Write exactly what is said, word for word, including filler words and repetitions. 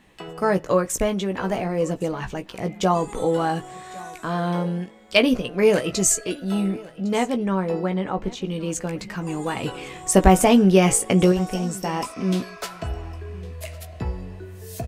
growth or expand you in other areas of your life, like a job or um, anything really. Just it, you never know when an opportunity is going to come your way. So by saying yes and doing things that